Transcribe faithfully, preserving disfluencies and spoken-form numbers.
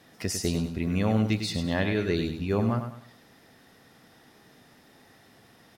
que se imprimió un diccionario de idioma